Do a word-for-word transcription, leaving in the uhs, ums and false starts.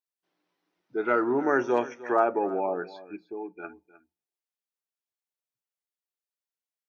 There are rumors of tribal wars, he told them.